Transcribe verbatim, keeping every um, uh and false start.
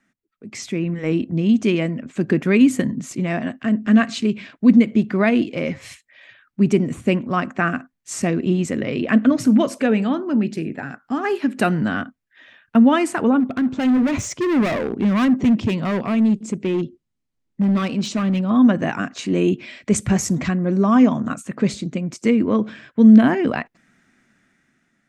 extremely needy, and for good reasons, you know, and, and, and actually, wouldn't it be great if we didn't think like that so easily? And, and also, what's going on when we do that? I have done that. And why is that? Well, I'm I'm playing a rescuer role. You know, I'm thinking, oh, I need to be the knight in shining armor that actually this person can rely on. That's the Christian thing to do. Well, well, no.